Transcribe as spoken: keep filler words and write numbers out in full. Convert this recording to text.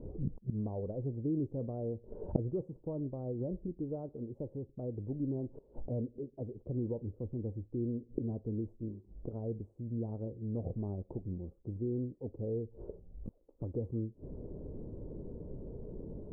mau, da ist jetzt wenig dabei. Also du hast es vorhin bei Renfield gesagt und ich sage jetzt bei The Boogeyman. Ähm, ich, also ich kann mir überhaupt nicht vorstellen, dass ich den innerhalb der nächsten drei bis sieben Jahre nochmal gucken muss. Gesehen, okay, vergessen.